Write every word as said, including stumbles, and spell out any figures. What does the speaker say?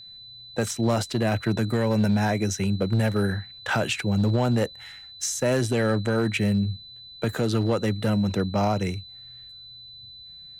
that's lusted after the girl in the magazine but never touched one, the one that says they're a virgin because of what they've done with their body.